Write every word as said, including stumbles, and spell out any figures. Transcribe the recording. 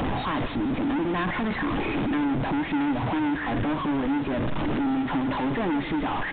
话题，怎么跟大家开个场。那同时呢，也欢迎海波和文丽姐，嗯，从投资人的视角